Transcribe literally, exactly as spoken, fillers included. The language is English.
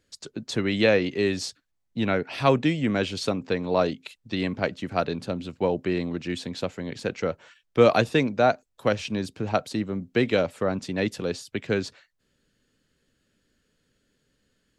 to E A is, you know, how do you measure something like the impact you've had in terms of well-being, reducing suffering, et cetera? But I think that question is perhaps even bigger for antinatalists, because